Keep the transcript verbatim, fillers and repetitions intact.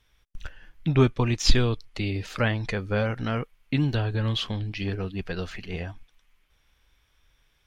Due poliziotti, Frank e Werner, indagano su un giro di pedofilia.